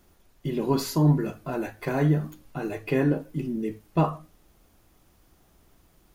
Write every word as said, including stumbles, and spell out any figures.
Il ressemble à la caille à laquelle il n'est pas